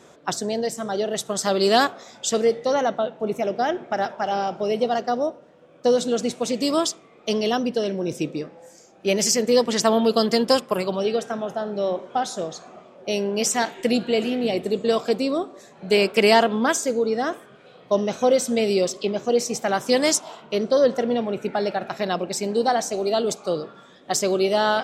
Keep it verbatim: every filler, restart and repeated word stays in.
asumiendo esa mayor responsabilidad sobre toda la policía local para, para poder llevar a cabo todos los dispositivos en el ámbito del municipio. Y en ese sentido pues estamos muy contentos porque, como digo, estamos dando pasos en esa triple línea y triple objetivo de crear más seguridad con mejores medios y mejores instalaciones en todo el término municipal de Cartagena, porque sin duda la seguridad lo es todo. La seguridad